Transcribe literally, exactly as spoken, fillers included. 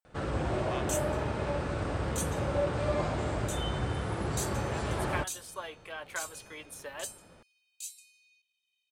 It's kind of just like uh, Travis Green said.